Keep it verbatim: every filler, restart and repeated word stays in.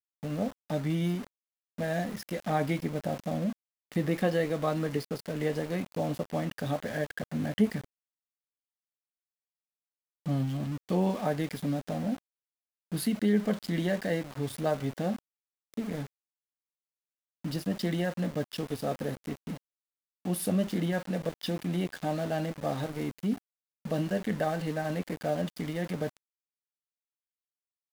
दूँगा। अभी मैं इसके आगे की बताता हूँ, फिर देखा जाएगा, बाद में डिस्कस कर लिया जाएगा कौन सा पॉइंट कहाँ पे ऐड करना है, ठीक है। तो आगे की सुनाता हूँ। उसी पेड़ पर चिड़िया का एक घोंसला भी था, ठीक है, जिसमें चिड़िया अपने बच्चों के साथ रहती थी। उस समय चिड़िया अपने बच्चों के लिए खाना लाने बाहर गई थी। बंदर के डाल हिलाने के कारण चिड़िया के बच्चे